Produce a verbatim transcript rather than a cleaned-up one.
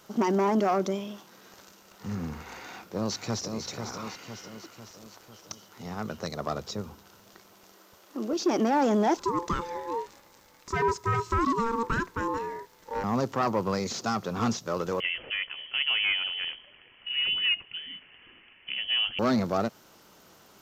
of my mind all day. Hmm. Bill's custody trial. Yeah, I've been thinking about it, too. I'm wishing that Marion left her. Well, they probably stopped in Huntsville to do it. Worrying about it.